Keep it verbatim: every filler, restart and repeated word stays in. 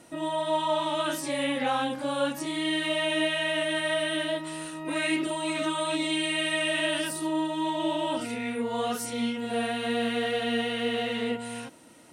我显然可见，唯独有耶稣居我心内。